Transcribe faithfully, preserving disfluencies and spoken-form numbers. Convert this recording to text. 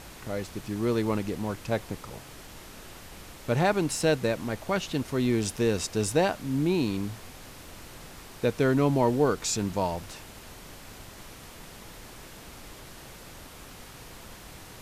priced if you really want to get more technical. But having said that, my question for you is this. Does that mean that there are no more works involved?